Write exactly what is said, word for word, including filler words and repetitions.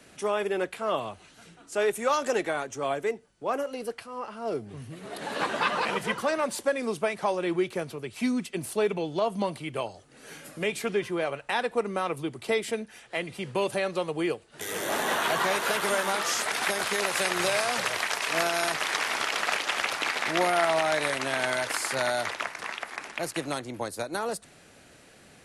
driving in a car. So if you are going to go out driving, why not leave the car at home? Mm-hmm. And if you plan on spending those bank holiday weekends with a huge inflatable love monkey doll, make sure that you have an adequate amount of lubrication and you keep both hands on the wheel. OK, thank you very much. Thank you. Let's end there. Uh, well, I don't know. That's, uh, let's give nineteen points to that. Now let's...